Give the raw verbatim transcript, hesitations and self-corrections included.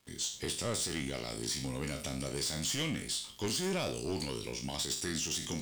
Esta sería la decimonovena tanda de sanciones, considerado uno de los más extensos y complejos